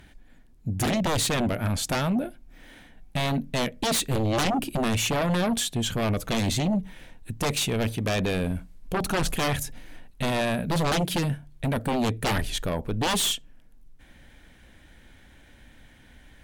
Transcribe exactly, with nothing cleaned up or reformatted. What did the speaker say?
drie december aanstaande. En er is een link in mijn show notes. Dus gewoon, dat kan je zien. Het tekstje wat je bij de podcast krijgt. Uh, dat is een linkje. En daar kun je kaartjes kopen. Dus